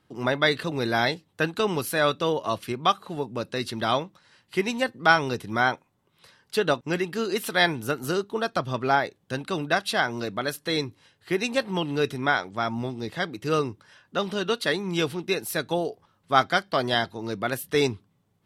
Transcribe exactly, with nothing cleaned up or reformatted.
máy bay không người lái tấn công một xe ô tô ở phía bắc khu vực bờ Tây chiếm đóng, khiến ít nhất ba người thiệt mạng. Trước đó, người định cư Israel giận dữ cũng đã tập hợp lại tấn công đáp trả người Palestine, khiến ít nhất một người thiệt mạng và một người khác bị thương, đồng thời đốt cháy nhiều phương tiện xe cộ và các tòa nhà của người Palestine.